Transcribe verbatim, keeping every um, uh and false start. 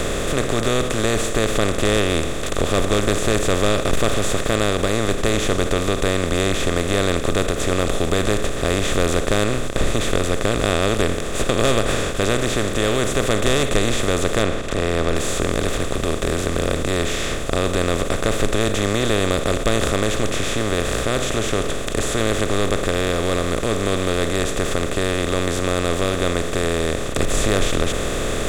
נקודות לסטפן קרי. כוכב גולדן סטייט הפך לשחקן ה-ארבעים ותשע בתולדות ה-אן בי איי שמגיע לנקודת הציון המכובדת. האיש והזקן, האיש והזקן, אה, ארדן, סבבה. חשבתי שהם תיארו את סטפן קרי כאיש והזקן. אבל עשרים אלף נקודות, איזה מרגש. ארדן עקף את רג'י מילר עם אלפיים חמש מאות שישים ואחת שלושות, עשרים אלף נקודות בקריירה. וואלה, מאוד מאוד מרגש. סטפן קרי לא מזמן עבר גם את, את שיא השלוש